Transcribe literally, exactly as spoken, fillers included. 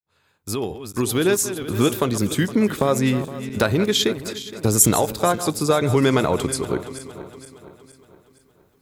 So, Bruce Willis wird von diesem Typen quasi dahin geschickt. Das ist ein Auftrag sozusagen, hol mir mein Auto zurück.